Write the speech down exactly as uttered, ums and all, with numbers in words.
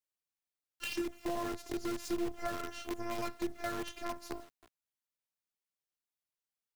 She wants to the civil parish with an elected parish council.